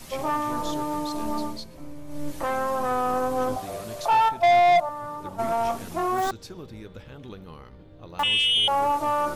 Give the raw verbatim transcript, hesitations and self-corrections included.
changing circumstances. Should the unexpected happen, the reach and versatility of the handling arm allows for